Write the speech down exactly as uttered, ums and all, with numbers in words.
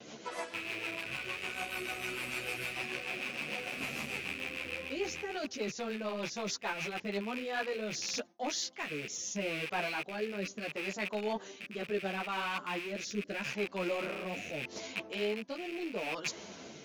Esta noche son los Oscars, la ceremonia de los Óscares, eh, para la cual nuestra Teresa Cobo ya preparaba ayer su traje color rojo. En todo el mundo